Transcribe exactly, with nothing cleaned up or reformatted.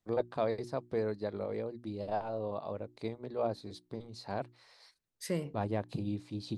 por la cabeza, pero ya lo había olvidado. Ahora que me lo haces pensar, Sí. vaya, qué difícil.